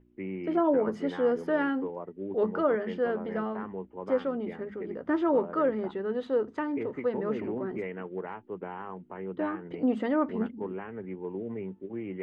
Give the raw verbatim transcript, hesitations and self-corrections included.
就像我其实虽然我个人是比较接受女权主义的，但是我个人也觉得就是家庭主妇也没有什么关系。对啊，女权就是平等。